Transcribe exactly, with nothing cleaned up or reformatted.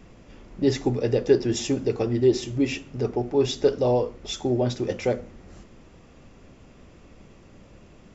this could be adapted to suit the candidates which the proposed third law school wants to attract